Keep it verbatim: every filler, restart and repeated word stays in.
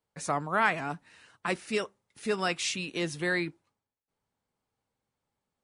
saw Mariah, I feel feel like she is very